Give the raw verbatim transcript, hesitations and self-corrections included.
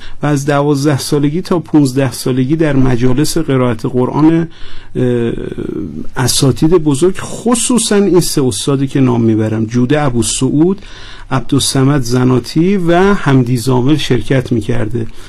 و از دوازده سالگی تا پانزده سالگی در مجالس قرائت قرآن اساتید بزرگ، خصوصا این سه استادی که نام میبرم، جوده ابوسعود، عبدالصمد زناتی و حمدی زامل شرکت میکرده